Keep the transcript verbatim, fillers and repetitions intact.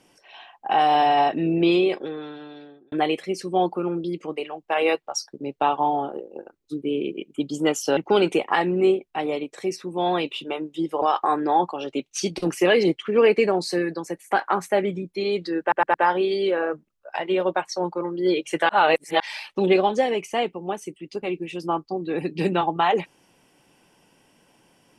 Euh, mais on, on allait très souvent en Colombie pour des longues périodes parce que mes parents euh, ont des, des business. Du coup, on était amenés à y aller très souvent et puis même vivre un an quand j'étais petite. Donc, c'est vrai que j'ai toujours été dans, ce, dans cette instabilité de papa à Paris, euh, aller repartir en Colombie, et cetera. Donc, j'ai grandi avec ça et pour moi, c'est plutôt quelque chose maintenant de, de normal.